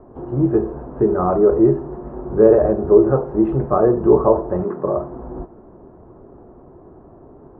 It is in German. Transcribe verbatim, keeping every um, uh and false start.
Tiefes Szenario ist, wäre ein solcher Zwischenfall durchaus denkbar.